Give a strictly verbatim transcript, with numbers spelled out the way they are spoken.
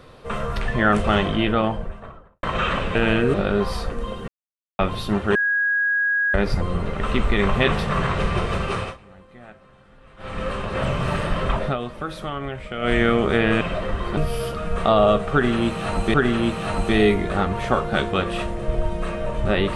here on planet Yeatle is of some pretty guys, and I keep getting hit. Oh my god. So the first one I'm going to show you is a pretty, pretty big um, shortcut glitch that you can